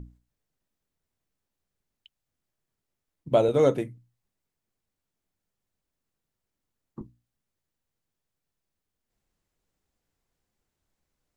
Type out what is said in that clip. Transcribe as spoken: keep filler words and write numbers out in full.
Vale, toca a ti.